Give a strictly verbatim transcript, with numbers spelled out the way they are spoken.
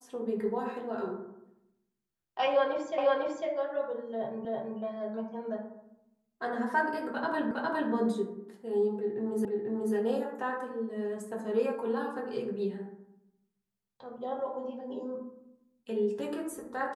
وبيجيبوها حلوة قوي. ايوه نفسي ايوه نفسي اجرب ال- ال- ال- المكان ده. انا هفاجئك بقى بال- بقى بالبادجت، يعني بالميزا- الميزانية بتاعت السفرية كلها هفاجئك بيها. طب يلا قولي لي ايه. التيكتس بتاعت